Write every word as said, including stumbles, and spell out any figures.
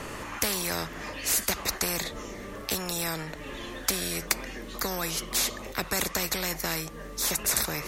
Deo, stepdir, engion, dyd, goet, aberdaugleddau, lletchwedd.